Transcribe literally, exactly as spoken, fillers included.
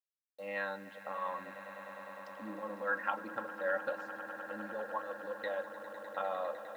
and um, you want to learn how to become a therapist, and you don't want to look at uh,